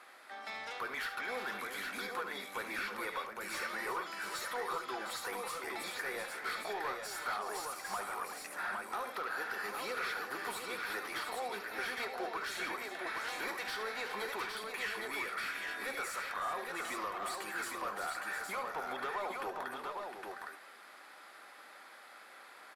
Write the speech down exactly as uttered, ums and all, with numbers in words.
Паміж клёнамі і ліпамі, паміж небам і зямлёй сто гадоў стаіць вялікая школа сталасці маёй. Аўтар гэтага верша, выпускнік гэтай школы, жыве побач з ёй. Гэты чалавек не толькі піша верш, гэта сапраўдны беларускі гаспадар. Ён пабудаваў добры.